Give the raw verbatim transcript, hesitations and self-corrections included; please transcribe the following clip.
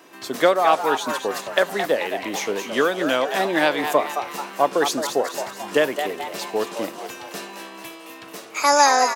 So go to Operation Sports every day to be sure that you're in the know and you're having fun. Operation Sports, dedicated to sports games. Hello.